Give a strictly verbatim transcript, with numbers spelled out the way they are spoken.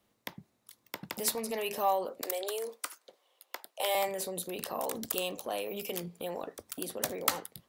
this one's going to be called Menu, and this one's going to be called Gameplay, or you can name what, use whatever you want.